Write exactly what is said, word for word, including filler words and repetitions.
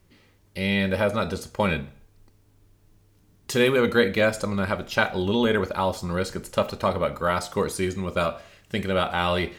and it has not disappointed. Today we have a great guest. I'm going to have a chat a little later with Allison Risk. It's tough to talk about grass court season without thinking about Allie.